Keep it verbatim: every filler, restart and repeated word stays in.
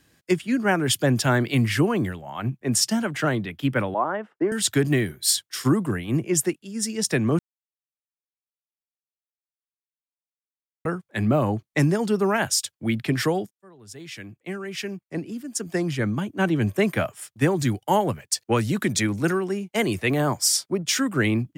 If you'd rather spend time enjoying your lawn instead of trying to keep it alive, there's good news. TruGreen is the easiest and most and mow, and they'll do the rest. Weed control, fertilization, aeration, and even some things you might not even think of. They'll do all of it, while you can do literally anything else. With TruGreen,